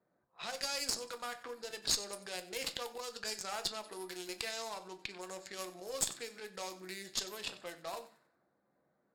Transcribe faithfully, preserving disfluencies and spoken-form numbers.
Hi guys, welcome back to another episode of Ganesh talk world. Guys आज मैं आप लोगों के लिए लेके आया हूँ आप लोग की one of your most favourite dog breed, German shepherd dog.